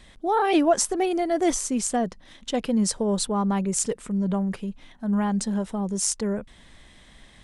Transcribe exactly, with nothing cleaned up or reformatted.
"Why, what's the meaning of this?" he said, checking his horse while Maggie slipped from the donkey and ran to her father's stirrup.